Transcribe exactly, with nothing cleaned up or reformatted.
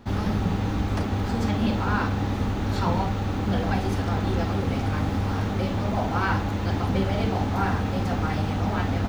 คือฉันเห็นว่าเขาเหมือนไปที่สตอรี่แล้วก็อยู่ในการว่าเบนก็บอกว่าแต่ตอนเบนไม่ได้บอกว่าเบนจะไปไงเมื่อวานเนี่ย